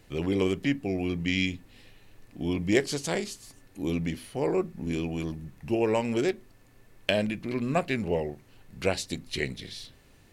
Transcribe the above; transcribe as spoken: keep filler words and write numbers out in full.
the will of the people will be will be exercised, will be followed, will will go along with it, and it will not involve drastic changes.